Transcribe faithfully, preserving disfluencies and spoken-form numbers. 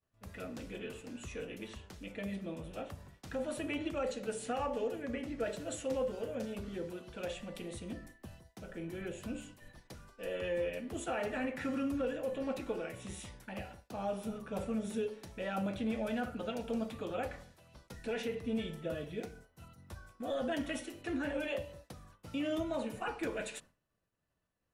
Ekranda görüyorsunuz şöyle bir mekanizmamız var. Kafası belli bir açıda sağa doğru ve belli bir açıda sola doğru oynayabiliyor bu tıraş makinesinin. Bakın görüyorsunuz. Ee, bu sayede hani kıvrımları otomatik olarak siz hani ağzı, kafanızı veya makineyi oynatmadan otomatik olarak tıraş ettiğini iddia ediyor. Valla ben test ettim, hani öyle inanılmaz bir fark yok açıkçası.